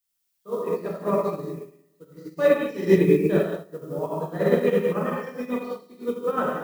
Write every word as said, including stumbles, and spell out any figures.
So it's approximately. So despite its heavy weight, the, the directed magnetic field of sixty kilograms